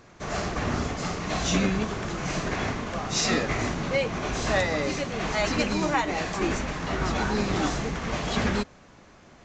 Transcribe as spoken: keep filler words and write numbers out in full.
G 是。对。对。这个你，哎，这个厉害了，对。